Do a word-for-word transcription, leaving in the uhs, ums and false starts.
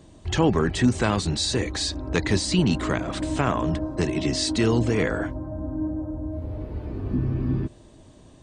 October two thousand six, the Cassini craft found that it is still there.